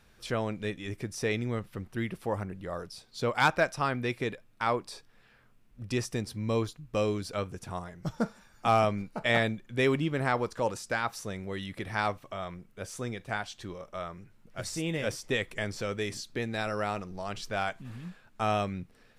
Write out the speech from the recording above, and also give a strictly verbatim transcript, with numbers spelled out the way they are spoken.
showing they, they could say anywhere from three to four hundred yards. So at that time, they could out distance most bows of the time. um, and they would even have what's called a staff sling, where you could have um, a sling attached to a um, a, I've seen it. a stick, and so they spin that around and launch that. Mm-hmm. Um,